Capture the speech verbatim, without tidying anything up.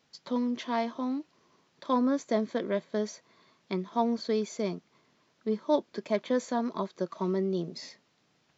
Tung Chye Hong, Thomas Stamford Raffles and Hon Sui Sen. We hope to capture some of the common names.